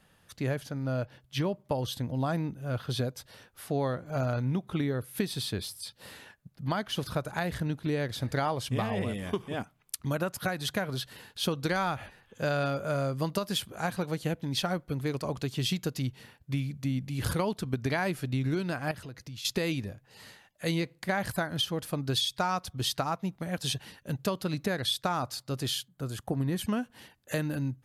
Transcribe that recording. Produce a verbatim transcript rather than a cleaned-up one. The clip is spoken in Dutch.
Die heeft een uh, jobposting online uh, gezet voor uh, nuclear physicists. Microsoft gaat eigen nucleaire centrales bouwen. Ja, ja, ja, ja. Maar dat ga je dus krijgen. Dus zodra... Uh, uh, want dat is eigenlijk wat je hebt in die cyberpunkwereld ook. Dat je ziet dat die, die, die, die grote bedrijven... die runnen eigenlijk die steden. En je krijgt daar een soort van... de staat bestaat niet meer echt. Dus een totalitaire staat, dat is, dat is communisme. En een